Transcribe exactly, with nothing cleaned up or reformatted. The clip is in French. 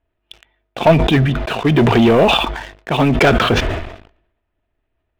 trente-huit rue de Briord, quarante-quatre